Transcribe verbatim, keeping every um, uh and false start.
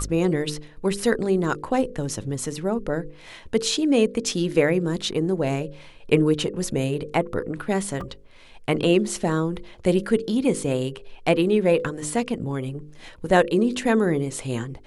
manners were certainly not quite those of Missus Roper, but she made the tea very much in the way in which it was made at Burton Crescent, and Ames found that he could eat his egg, at any rate on the second morning, without any tremor in his hand,